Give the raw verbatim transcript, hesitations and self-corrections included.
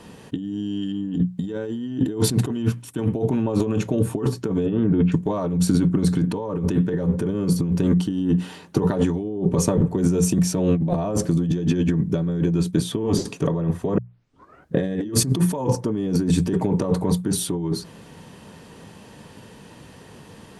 E, e aí eu sinto que eu me fiquei um pouco numa zona de conforto também, do tipo, ah, não preciso ir para um escritório, não tenho que pegar trânsito, não tenho que trocar de roupa, sabe? Coisas assim que são básicas do dia a dia de- da maioria das pessoas que trabalham fora. É, e eu sinto falta também, às vezes, de ter contato com as pessoas.